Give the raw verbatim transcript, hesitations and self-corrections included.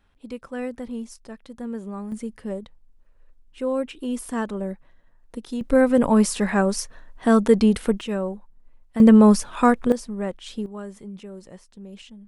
He declared that he stuck to them as long as he could. George E. Sadler, the keeper of an oyster house, held the deed for Joe, and the most heartless wretch he was in Joe's estimation.